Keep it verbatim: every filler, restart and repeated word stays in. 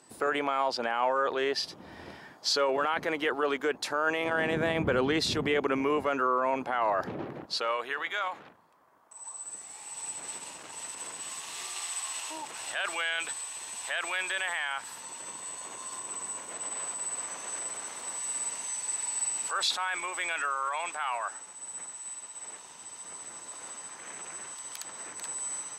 thirty miles an hour at least. So we're not going to get really good turning or anything, but at least she'll be able to move under her own power. So here we go. Headwind, headwind and a half. First time moving under her own power.